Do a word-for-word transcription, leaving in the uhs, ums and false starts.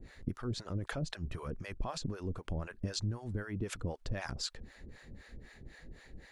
A person unaccustomed to it may possibly look upon it as no very difficult task.